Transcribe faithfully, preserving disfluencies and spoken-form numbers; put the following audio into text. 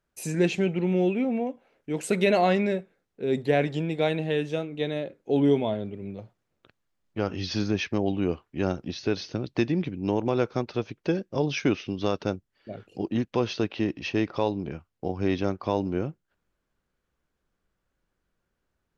tizleşme durumu oluyor mu? Yoksa gene aynı e, gerginlik, aynı heyecan gene oluyor mu aynı durumda? Ya hissizleşme oluyor. Ya ister istemez. Dediğim gibi normal akan trafikte alışıyorsun zaten. Belki. O ilk baştaki şey kalmıyor. O heyecan kalmıyor.